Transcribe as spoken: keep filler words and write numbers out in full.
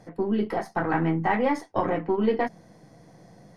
repúblicas parlamentarias o repúblicas